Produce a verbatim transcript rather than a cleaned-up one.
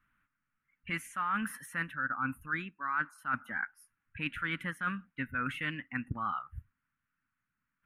His songs centered on three broad subjects: patriotism, devotion, and love.